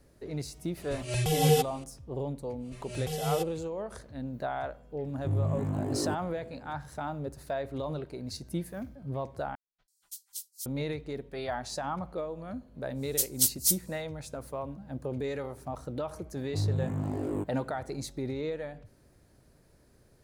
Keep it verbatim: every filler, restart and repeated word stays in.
De initiatieven in het land rondom complexe ouderenzorg. En daarom hebben we ook een samenwerking aangegaan met de vijf landelijke initiatieven. Wat daar meerdere keren per jaar samenkomen bij meerdere initiatiefnemers daarvan. En proberen we van gedachten te wisselen en elkaar te inspireren.